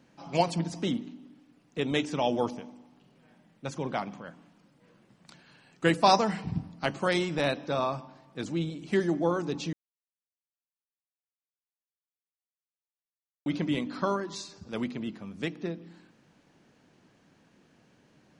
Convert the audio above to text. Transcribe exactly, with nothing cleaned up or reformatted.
wants me to speak, it makes it all worth it. Let's go to God in prayer. Great Father, I pray that uh, as we hear your word, that you we can be encouraged, that we can be convicted,